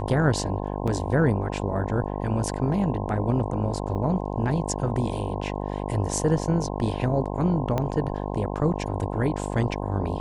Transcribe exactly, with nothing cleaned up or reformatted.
garrison was very much larger and was commanded by one of the most gallant knights of the age, and the citizens beheld undaunted the approach of the great French army.